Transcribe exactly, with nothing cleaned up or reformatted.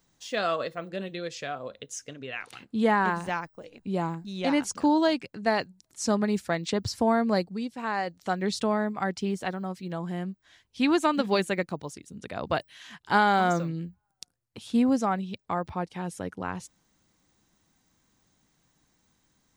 show, if I'm gonna do a show, it's gonna be that one. Yeah, exactly. Yeah, yeah. And it's cool, like that. So many friendships form. Like we've had Thunderstorm Artis. I don't know if you know him. He was on The Voice like a couple seasons ago, but um, awesome. He was on he- our podcast like last.